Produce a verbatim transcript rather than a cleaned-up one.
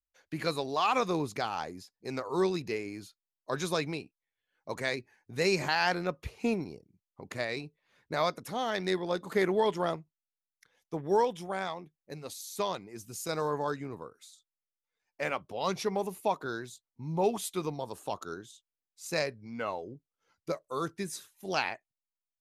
because a lot of those guys in the early days are just like me. Okay. They had an opinion. Okay. Now at the time they were like, okay, the world's round. The world's round and the sun is the center of our universe. And a bunch of motherfuckers, most of the motherfuckers said, no, the earth is flat